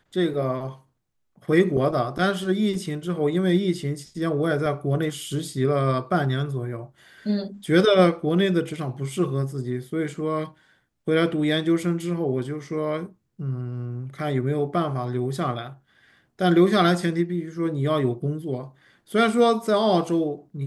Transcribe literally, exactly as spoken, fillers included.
这个回国的，但是疫情之后，因为疫情期间我也在国内实习了半年左右，嗯觉得国内的职场不适合自己，所以说回来读研究生之后，我就说，嗯，看有没有办法留下来。但留下来前提必须说你要有工作。虽然说在澳洲。